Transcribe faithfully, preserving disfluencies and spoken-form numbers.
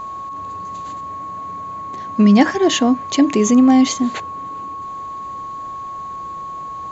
у меня хорошо чем ты занимаешься